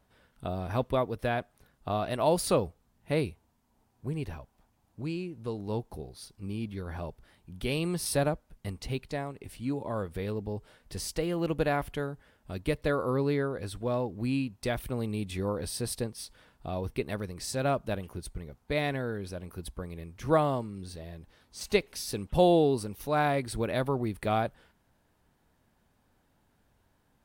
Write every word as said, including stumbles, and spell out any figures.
Uh, help out with that. Uh, and also, hey, we need help. We, the locals, need your help. Game setup and takedown, if you are available to stay a little bit after, uh, get there earlier as well, we definitely need your assistance uh, with getting everything set up. That includes putting up banners, that includes bringing in drums and sticks and poles and flags, whatever we've got.